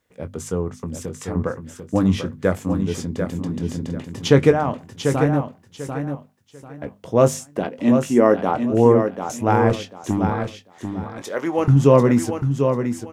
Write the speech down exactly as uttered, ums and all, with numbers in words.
episode from September. From September. One you should definitely listen to. To check it out. To check it out. Sign up at plus dot n p r dot org slash slash. And to everyone who's already who's already